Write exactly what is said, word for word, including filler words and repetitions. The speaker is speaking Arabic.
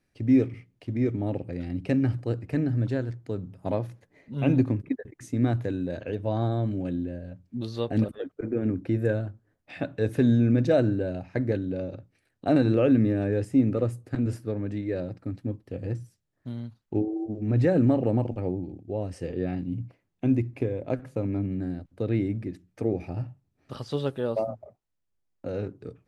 كبير كبير مرة، يعني كأنه ط... كأنه مجال الطب، عرفت؟ امم. عندكم كذا تقسيمات العظام بالظبط والأنف أيوة. والأذن وكذا. ح- في المجال حق ال... أنا للعلم يا ياسين درست هندسة برمجيات، كنت مبتعث. امم. ومجال مرة مرة واسع يعني، عندك أكثر من طريق تروحه. تخصصك ايه اصلا؟